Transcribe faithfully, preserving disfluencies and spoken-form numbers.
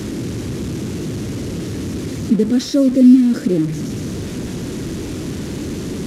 Да пошел ты нахрен!